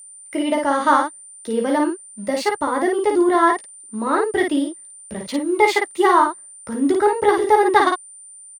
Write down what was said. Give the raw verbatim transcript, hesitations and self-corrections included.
क्रीडकाः केवलं दश पादमितदूरात् मां प्रति प्रचण्डशक्त्या कन्दुकं प्रहृतवन्तः।